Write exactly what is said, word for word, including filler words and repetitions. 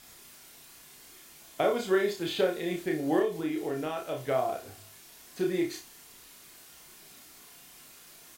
I was raised to shun anything worldly or not of God. To the extent